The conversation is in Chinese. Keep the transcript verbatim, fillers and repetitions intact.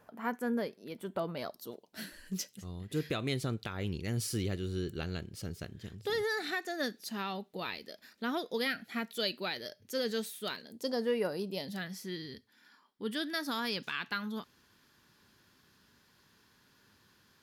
他真的也就都没有做。哦，就表面上答应你，但是私底下就是懒懒散散这样子。对，真的他真的超怪的。然后我跟你讲，他最怪的这个就算了，这个就有一点算是，我就那时候也把他当作